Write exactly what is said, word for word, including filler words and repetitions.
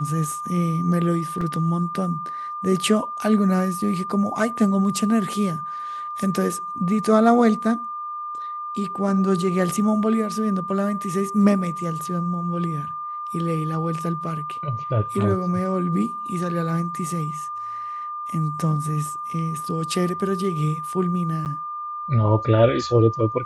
Entonces, eh, me lo disfruto un montón. De hecho, alguna vez yo dije como, ay, tengo mucha energía. Entonces, di toda la vuelta y cuando llegué al Simón Bolívar subiendo por la veintiséis me metí al Simón Bolívar y le di la vuelta al parque. Y luego me devolví y salí a la veintiséis. Entonces, eh, estuvo chévere, pero llegué fulminada. No, claro, y sobre todo